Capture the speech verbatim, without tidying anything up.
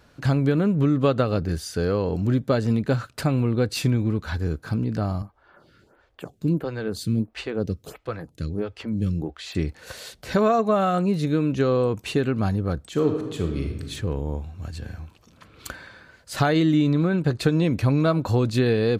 강변은 물바다가 됐어요. 물이 빠지니까 흙탕물과 진흙으로 가득합니다. 조금 더 내렸으면 피해가 더 클 뻔했다고요. 김병국 씨. 태화광이 지금 저 피해를 많이 봤죠. 그쪽이. 그렇죠. 맞아요. 사일이님은 백천님 경남 거제에